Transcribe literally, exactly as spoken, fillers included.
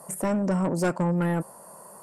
sen daha uzak olmaya